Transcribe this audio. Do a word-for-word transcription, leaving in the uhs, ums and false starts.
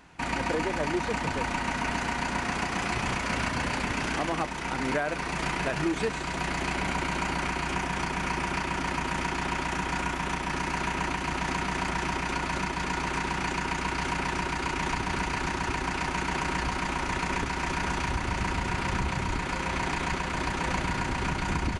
Me prenden las luces, pues vamos a, a mirar las luces.